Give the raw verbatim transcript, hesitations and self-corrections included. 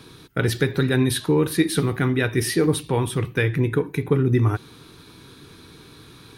Rispetto agli anni scorsi sono cambiati sia lo sponsor tecnico che quello di marketing.